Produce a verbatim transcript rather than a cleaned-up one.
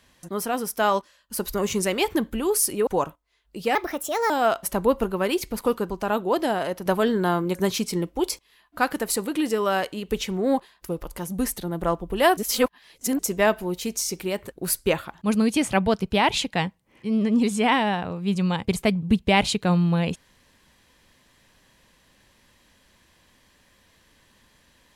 но сразу стал, собственно, очень заметным, плюс его пор. Я бы хотела с тобой проговорить, поскольку полтора года — это довольно значительный путь, как это все выглядело и почему твой подкаст быстро набрал популярность, еще у тебя получить секрет успеха. Можно уйти с работы пиарщика, но нельзя, видимо, перестать быть пиарщиком.